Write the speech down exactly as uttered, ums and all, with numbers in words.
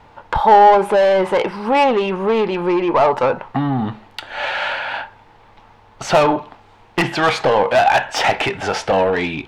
pauses. It's really, really, really well done. Mm. So, is there a story? I take it there's a story